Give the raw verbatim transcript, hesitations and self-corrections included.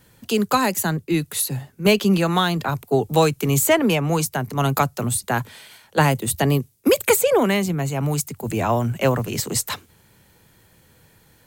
kahdeksan yksi, Making Your Mind Up, kun voitti, niin sen minä muistan, että mä olen katsonut sitä lähetystä. Niin mitkä sinun ensimmäisiä muistikuvia on Euroviisuista?